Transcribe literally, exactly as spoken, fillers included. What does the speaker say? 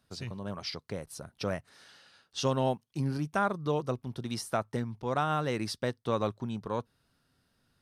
secondo sì. me è una sciocchezza, cioè sono in ritardo dal punto di vista temporale rispetto ad alcuni prodotti